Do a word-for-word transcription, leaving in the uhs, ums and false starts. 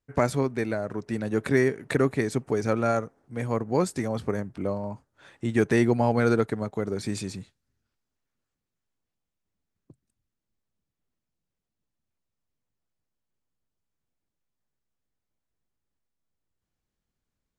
Paso de la rutina. Yo creo, creo que eso puedes hablar mejor vos, digamos, por ejemplo, y yo te digo más o menos de lo que me acuerdo. Sí, sí, sí.